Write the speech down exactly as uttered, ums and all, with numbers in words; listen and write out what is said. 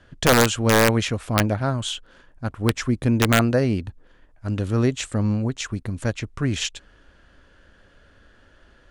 Tell us where we shall find a house at which we can demand aid, and a village from which we can fetch a priest.